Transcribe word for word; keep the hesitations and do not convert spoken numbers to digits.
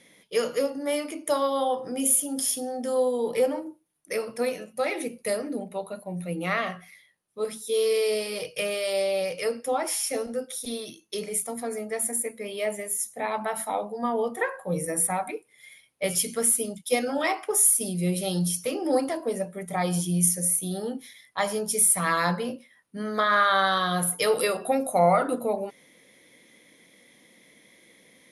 Eu, eu meio que tô me sentindo. Eu não. Eu tô, tô evitando um pouco acompanhar, porque é, eu tô achando que eles estão fazendo essa C P I às vezes para abafar alguma outra coisa, sabe? É tipo assim, porque não é possível, gente. Tem muita coisa por trás disso, assim, a gente sabe, mas eu, eu concordo com algumas